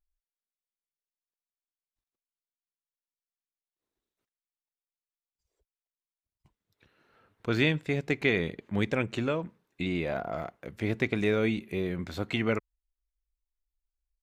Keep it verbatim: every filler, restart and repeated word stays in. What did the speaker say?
Pues bien, fíjate que muy tranquilo y ah, fíjate que el día de hoy eh, empezó a llover